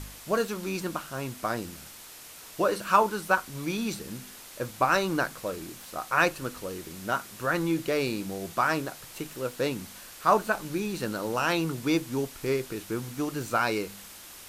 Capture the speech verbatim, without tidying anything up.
What is the reason behind buying that? What is? How does that reason of buying that clothes, that item of clothing, that brand new game, or buying that particular thing, how does that reason align with your purpose, with your desire